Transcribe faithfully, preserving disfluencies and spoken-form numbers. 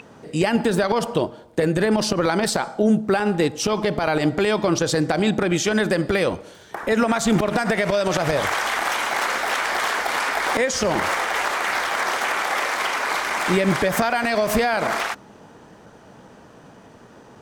Y antes de agosto tendremos sobre la mesa un plan de choque para el empleo con sesenta mil previsiones de empleo. Es lo más importante que podemos hacer. Eso. Y empezar a negociar